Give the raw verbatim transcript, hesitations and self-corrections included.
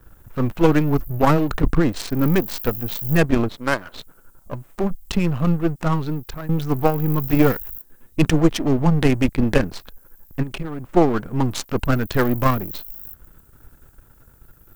from floating with wild caprice in the midst of this nebulous mass of fourteen hundred thousand times the volume of the earth, into which it will one day be condensed and carried forward amongst the planetary bodies.